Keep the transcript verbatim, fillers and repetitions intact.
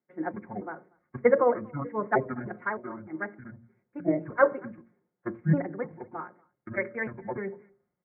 of physical and sexual studies of childbirth and breastfeeding. People throughout the have seen a glimpse of God. Their experience of mothers